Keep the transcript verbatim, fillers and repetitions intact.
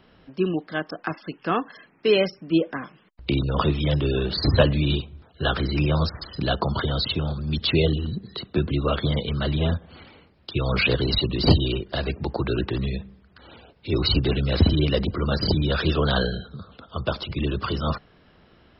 démocrate africain, P S D A. Il nous revient de saluer la résilience, la compréhension mutuelle des peuples ivoiriens et maliens qui ont géré ce dossier avec beaucoup de retenue, et aussi de remercier la diplomatie régionale, en particulier le président